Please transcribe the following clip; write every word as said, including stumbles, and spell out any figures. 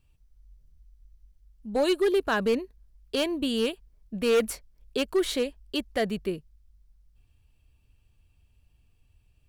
বইগুলি পাবেন NBA, there's, একুশে ইত্যাদিতে।